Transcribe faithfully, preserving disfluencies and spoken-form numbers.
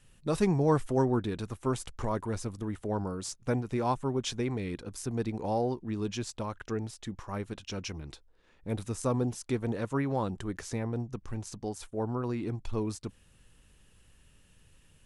Nothing more forwarded the first progress of the Reformers than the offer which they made of submitting all religious doctrines to private judgment, and the summons given every one to examine the principles formerly imposed